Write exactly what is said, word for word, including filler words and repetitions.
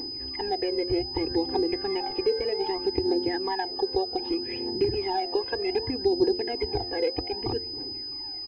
am na benn directeur boo xam ne dafa nekk ci télévision Futurs Médias maanaam ku bokk ci dirigeant yi koo xam ne depuis boobu dafa daal di disparaître te gisut